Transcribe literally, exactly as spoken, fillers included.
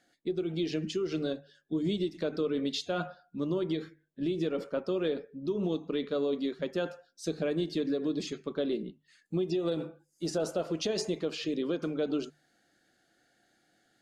и другие жемчужины увидеть, которые мечта многих лидеров, которые думают про экологию, хотят сохранить ее для будущих поколений. Мы делаем и состав участников шире. В этом году